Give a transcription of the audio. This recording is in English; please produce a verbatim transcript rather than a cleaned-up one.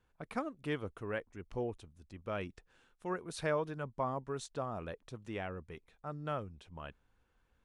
I can't give a correct report of the debate, for it was held in a barbarous dialect of the Arabic unknown to my